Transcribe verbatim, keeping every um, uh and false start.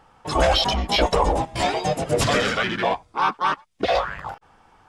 どうして言っちゃったの？